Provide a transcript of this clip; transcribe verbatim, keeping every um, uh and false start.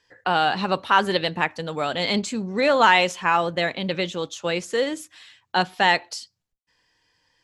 uh, have a positive impact in the world, and, and to realize how their individual choices affect